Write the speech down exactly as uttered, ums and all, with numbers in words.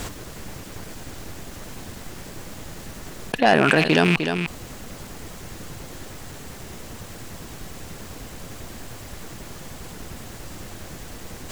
Claro, un re quilombo.